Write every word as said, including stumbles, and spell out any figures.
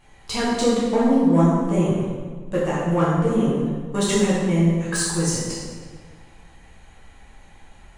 tempted only one thing, but that one thing was to have been exquisite.